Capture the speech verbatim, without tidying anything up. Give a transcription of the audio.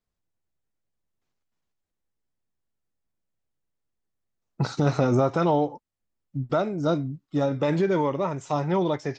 Zaten o ben zaten, yani bence de bu arada hani sahne olarak seç